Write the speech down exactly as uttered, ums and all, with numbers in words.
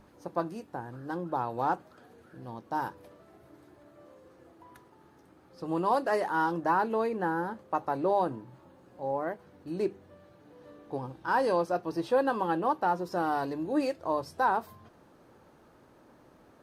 sa pagitan ng bawat nota. Sumunod ay ang daloy na patalon or lip. Kung ang ayos at posisyon ng mga nota so sa limguhit o staff